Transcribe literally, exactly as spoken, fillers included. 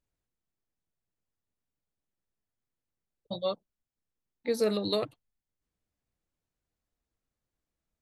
Olur. Güzel olur.